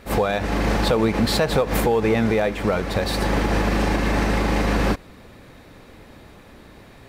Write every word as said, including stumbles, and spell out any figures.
software so we can set up for the N V H road test.